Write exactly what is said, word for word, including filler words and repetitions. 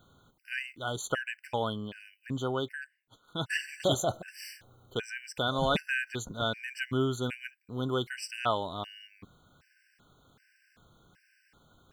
I started calling Ninja Waker. Just because it was kind of like just uh, ninja moves in Wind Waker style. Um,